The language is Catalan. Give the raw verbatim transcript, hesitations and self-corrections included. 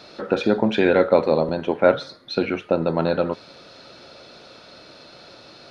La contractació considera que els elements oferts s'ajusten de manera notable.